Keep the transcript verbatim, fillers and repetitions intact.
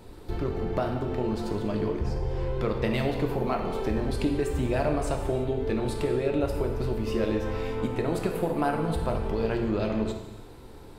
preocupando por nuestros mayores. Pero tenemos que formarnos, tenemos que investigar más a fondo, tenemos que ver las fuentes oficiales y tenemos que formarnos para poder ayudarlos.